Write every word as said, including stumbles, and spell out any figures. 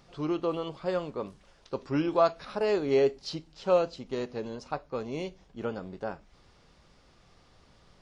두루 도는 화형금, 또 불과 칼에 의해 지켜지게 되는 사건이 일어납니다.